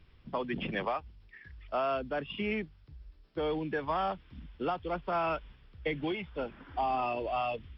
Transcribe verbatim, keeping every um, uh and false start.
sau de cineva, dar și undeva latura asta egoistă a, a